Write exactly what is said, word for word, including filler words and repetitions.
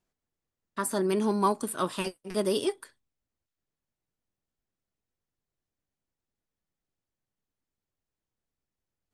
حصل منهم موقف او حاجة ضايقك؟